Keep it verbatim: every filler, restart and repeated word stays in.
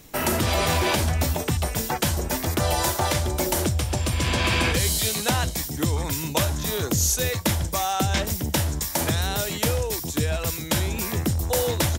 Say goodbye. Now you're telling me all the